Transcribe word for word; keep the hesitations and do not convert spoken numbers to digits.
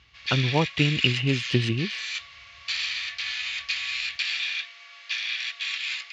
And what then is his disease?